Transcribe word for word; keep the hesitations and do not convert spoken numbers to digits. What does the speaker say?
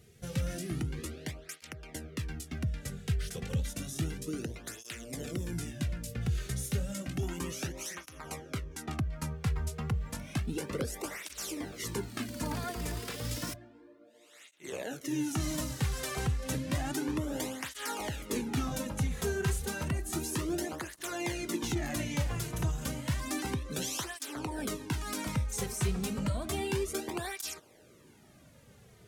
Что просто забыл твой номер, с тобой не шучу. Я просто хочу, чтоб ты понял. Я отвезу тебя домой, и город тихо растворится в сумерках твоей печали. Я не твой, душа мой, совсем немного и заплачь.